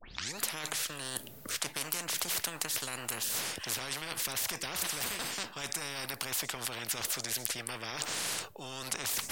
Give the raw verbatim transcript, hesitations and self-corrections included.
Tag für die Stipendienstiftung des Landes. Das habe ich mir fast gedacht, weil heute eine Pressekonferenz auch zu diesem Thema war. Und es